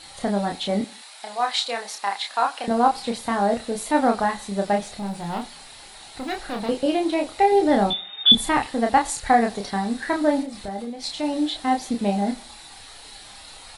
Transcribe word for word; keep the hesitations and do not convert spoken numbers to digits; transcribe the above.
to the luncheon, and washed down a spatchcock and a lobster salad with several glasses of iced moselle, I ate and drank very little, and sat for the best part of the time crumbling his bread in a strange, absent manner.